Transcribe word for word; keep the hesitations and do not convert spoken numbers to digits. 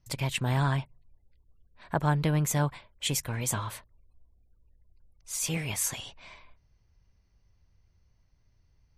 to catch my eye. Upon doing so, she scurries off. Seriously,